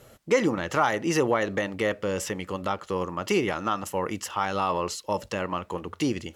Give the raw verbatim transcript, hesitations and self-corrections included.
Gallium nitride is a wide bandgap semiconductor material known for its high levels of thermal conductivity.